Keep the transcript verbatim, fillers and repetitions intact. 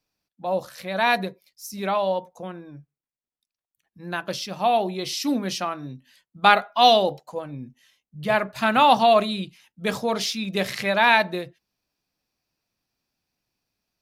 با خرد سیراب کن، نقشه های شومشان بر آب کن. گر پناه آری به خورشید خرد،